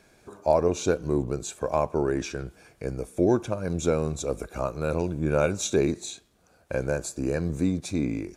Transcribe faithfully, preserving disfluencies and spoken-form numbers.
auto set movements for operation in the four time zones of the continental United States, and that's the M V T,